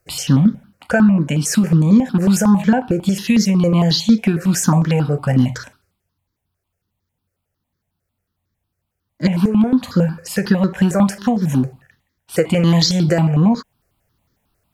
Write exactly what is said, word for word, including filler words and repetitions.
comme des souvenirs, vous enveloppent et diffusent une énergie que vous semblez reconnaître. Elle vous montre ce que représente pour vous cette énergie d'amour